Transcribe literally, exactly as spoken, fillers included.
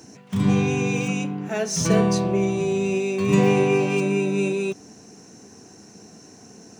He has sent me.